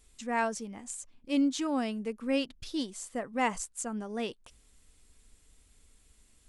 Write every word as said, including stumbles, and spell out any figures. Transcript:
drowsiness, enjoying the great peace that rests on the lake.